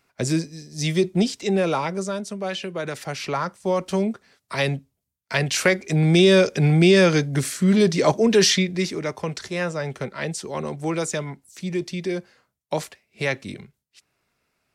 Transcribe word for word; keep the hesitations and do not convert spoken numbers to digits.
Also sie wird nicht in der Lage sein, zum Beispiel bei der Verschlagwortung ein, ein Track in, mehr, in mehrere Gefühle, die auch unterschiedlich oder konträr sein können, einzuordnen, obwohl das ja viele Titel oft hergeben.